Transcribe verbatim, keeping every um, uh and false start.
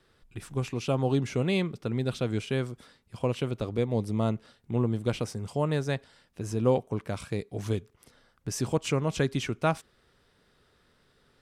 לפגוש שלושה מורים שונים, התלמיד עכשיו יושב, יכול לשבת הרבה מאוד זמן מול המפגש הסינכרוני הזה, וזה לא כל כך עובד. בשיחות שונות שהייתי שותף,